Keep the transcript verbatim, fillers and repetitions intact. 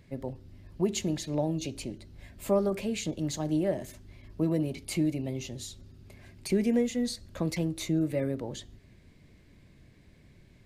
which means longitude. For a location inside the Earth, we will need two dimensions. Two dimensions contain two variables.